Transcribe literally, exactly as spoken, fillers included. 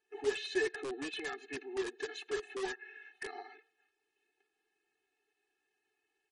who are sick, who are reaching out to people who are desperate for God.